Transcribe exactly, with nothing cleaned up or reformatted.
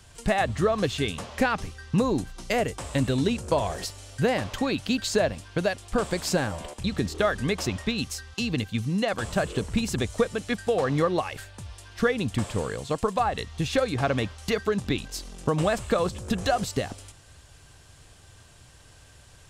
Pad drum machine. Copy, move, edit, and delete bars. Then tweak each setting for that perfect sound. You can start mixing beats even if you've never touched a piece of equipment before in your life. Training tutorials are provided to show you how to make different beats, from West Coast to dubstep.